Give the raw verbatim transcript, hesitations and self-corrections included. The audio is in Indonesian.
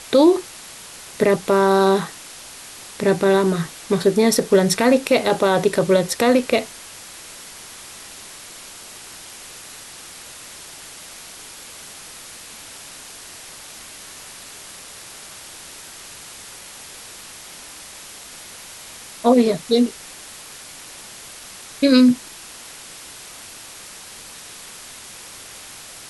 itu berapa berapa lama? Maksudnya sebulan sekali kek, apa tiga bulan sekali kek? Oh iya, ya. Mm-mm.